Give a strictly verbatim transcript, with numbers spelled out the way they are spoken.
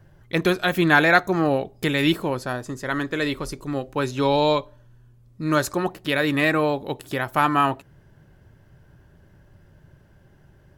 Entonces, al final era como que le dijo, o sea, sinceramente le dijo así como, pues yo no es como que quiera dinero o que quiera fama o que...